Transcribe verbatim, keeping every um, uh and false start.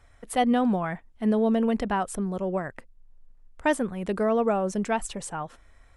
but said no more, and the woman went about some little work. Presently the girl arose and dressed herself.